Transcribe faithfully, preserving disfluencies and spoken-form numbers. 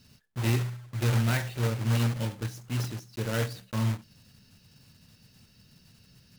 The vernacular name of the species derives from